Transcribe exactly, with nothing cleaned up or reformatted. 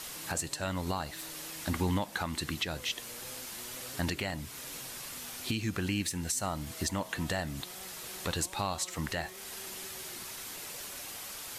has eternal life and will not come to be judged. And again, he who believes in the Son is not condemned, but has passed from death